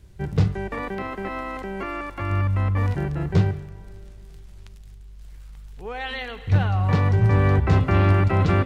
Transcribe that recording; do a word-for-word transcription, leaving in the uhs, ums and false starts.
Well, little girl,